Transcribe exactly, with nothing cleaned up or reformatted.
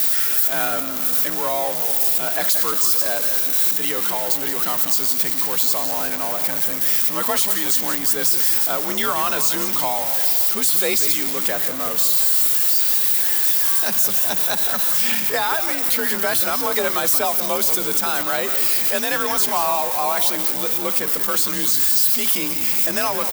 Um, and we're all uh, experts at video calls, video conferences, and taking courses online and all that kind of thing. But my question for you this morning is this. Uh, when you're on a Zoom call, whose face do you look at the most? Yeah, I mean, true confession, I'm looking at myself most of the time, right? And then every once in a while, I'll, I'll actually look at the person who's speaking, and then I'll look